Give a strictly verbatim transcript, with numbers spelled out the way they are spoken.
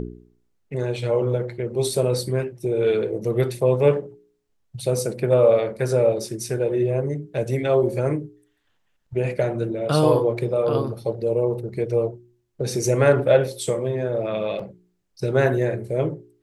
ماشي هقول لك. بص انا سمعت ذا جود فاذر، مسلسل كده كذا سلسلة ليه، يعني قديم قوي فاهم. بيحكي عن اه. العصابة كده اه. والمخدرات وكده، بس زمان في ألف وتسعمية، زمان يعني فاهم.